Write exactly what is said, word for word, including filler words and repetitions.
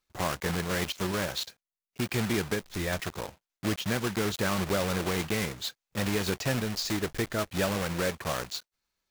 park and enrage the rest. He can be a bit theatrical, which never goes down well in away games, and he has a tendency to pick up yellow and red cards.